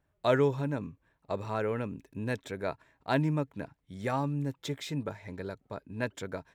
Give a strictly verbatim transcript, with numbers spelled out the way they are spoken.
ꯑꯔꯣꯍꯅꯝ, ꯑꯚꯥꯔꯣꯍꯅꯝ ꯅꯠꯇ꯭ꯔꯒ ꯑꯅꯤꯃꯛꯅ ꯌꯥꯝꯅ ꯆꯦꯛꯁꯤꯟꯕ ꯍꯦꯟꯒꯠꯂꯛꯄ ꯅꯠꯇ꯭ꯔꯒ